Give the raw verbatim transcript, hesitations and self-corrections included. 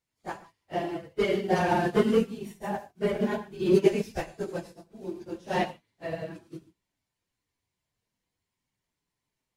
eh, del, del leghista Bernardini rispetto a questo punto, cioè eh,